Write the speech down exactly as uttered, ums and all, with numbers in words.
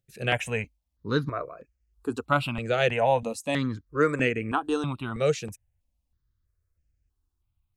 and actually live my life. Because depression, anxiety, all of those things, ruminating, not dealing with your emotions,